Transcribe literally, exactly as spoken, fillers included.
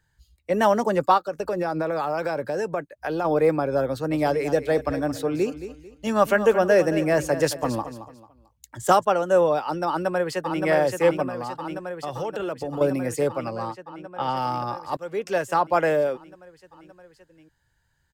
என்ன ஒன்று கொஞ்சம் பார்க்கறதுக்கு கொஞ்சம் அந்த அளவுக்கு அழகாக இருக்காது, பட் எல்லாம் ஒரே மாதிரி தான் இருக்கும். ஸோ நீங்கள் அதை இதை ட்ரை பண்ணுங்கன்னு சொல்லி நீங்கள் உங்கள் ஃப்ரெண்டுக்கு வந்து இதை நீங்கள் சஜஸ்ட் பண்ணலாம். சாப்பாடு வந்து அந்த அந்த மாதிரி விஷயத்த நீங்க சேவ் பண்ணலாம். அந்த மாதிரி விஷயம் ஹோட்டல்ல போகும்போது நீங்க சேவ் பண்ணலாம். அப்புறம் வீட்டுல சாப்பாடு